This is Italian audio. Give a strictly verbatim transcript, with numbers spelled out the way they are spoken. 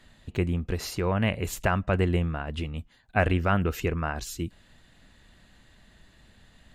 di impressione e stampa delle immagini, arrivando a firmarsi